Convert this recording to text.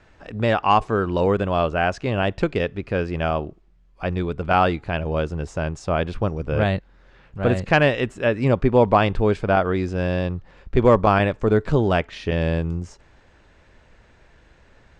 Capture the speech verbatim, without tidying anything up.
it made an offer lower than what I was asking, and I took it because, you know, I knew what the value kind of was in a sense, so I just went with it. Right. Right. But it's kind of, it's uh, you know, people are buying toys for that reason. People are buying it for their collections.